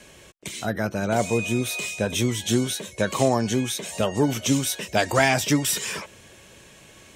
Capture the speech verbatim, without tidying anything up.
I got that apple juice, that juice juice, that corn juice, that roof juice, that grass juice.